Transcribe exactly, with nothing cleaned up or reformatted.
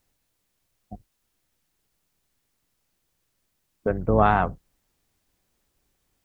ส่วนตัว